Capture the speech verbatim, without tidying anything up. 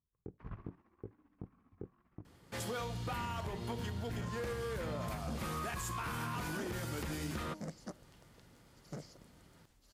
twelve barrel boogie woogie, yeah, that's my remedy.